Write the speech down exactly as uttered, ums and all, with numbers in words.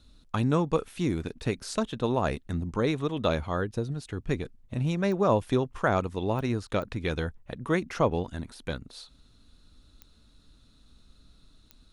I know but few that take such a delight in the brave little diehards as Mister Piggott, and he may well feel proud of the lot he has got together at great trouble and expense.